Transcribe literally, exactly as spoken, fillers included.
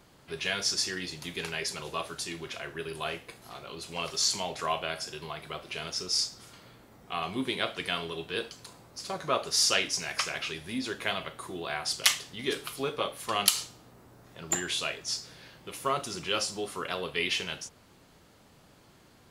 The Genesis series, you do get a nice metal buffer too, which I really like. Uh, that was one of the small drawbacks I didn't like about the Genesis. Uh, moving up the gun a little bit, let's talk about the sights next, actually. These are kind of a cool aspect. You get flip up front and rear sights. The front is adjustable for elevation. It's